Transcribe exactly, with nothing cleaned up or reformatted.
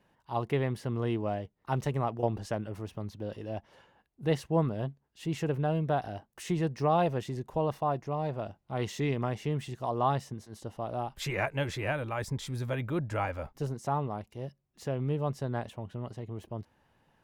I'll give him some leeway. I'm taking like one percent of responsibility there. This woman, she should have known better. She's a driver. She's a qualified driver. I assume. I assume she's got a license and stuff like that. She had, no, she had a license. She was a very good driver. Doesn't sound like it. So move on to the next one because I'm not taking responsibility.